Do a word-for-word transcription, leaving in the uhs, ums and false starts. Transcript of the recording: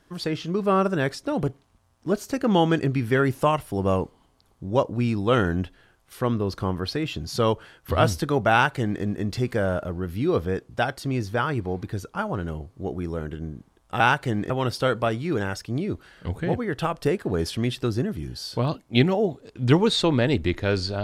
conversation, move on to the next. No, but let's take a moment and be very thoughtful about what we learned from those conversations. So for mm-hmm. us to go back and, and, and take a, a review of it, that to me is valuable because I want to know what we learned. And back, and I want to start by you and asking you, okay, what were your top takeaways from each of those interviews? Well, you know, there was so many because uh,